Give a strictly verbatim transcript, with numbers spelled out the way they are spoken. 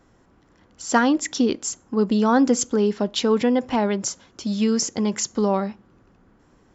Science kits will be on display for children and parents to use and explore.